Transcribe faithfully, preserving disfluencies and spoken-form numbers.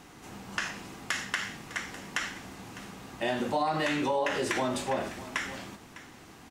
And the bond angle is one twenty.